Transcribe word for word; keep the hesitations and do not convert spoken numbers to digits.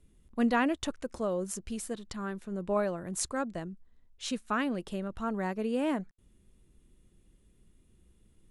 When Dinah took the clothes a piece at a time from the boiler and scrubbed them, she finally came upon Raggedy Ann.